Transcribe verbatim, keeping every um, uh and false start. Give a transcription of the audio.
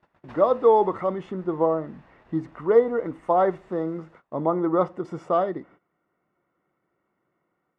Gadol b'chamishim devarim. He's greater in five things among the rest of society.